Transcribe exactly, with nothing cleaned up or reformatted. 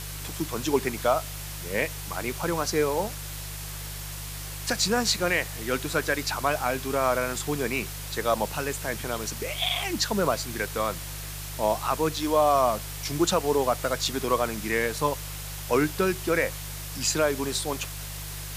툭툭 던지고 올 테니까 네, 많이 활용하세요. 자, 지난 시간에 열두 살짜리 자말 알두라라는 소년이 제가 뭐 팔레스타인 편하면서 맨 처음에 말씀드렸던 어, 아버지와 중고차 보러 갔다가 집에 돌아가는 길에서 얼떨결에 이스라엘군이 쏜